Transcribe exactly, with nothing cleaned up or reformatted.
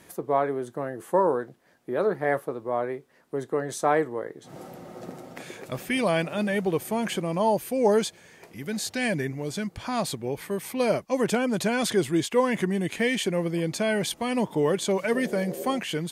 If the body was going forward, the other half of the body was going sideways. A feline unable to function on all fours, even standing was impossible for Flip. Over time, the task is restoring communication over the entire spinal cord so everything functions